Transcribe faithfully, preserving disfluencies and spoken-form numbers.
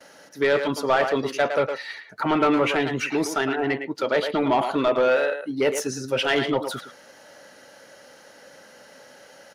wird und so weiter. Und ich glaube, da, da kann man dann wahrscheinlich am Schluss eine, eine gute Rechnung machen, aber jetzt ist es wahrscheinlich noch zu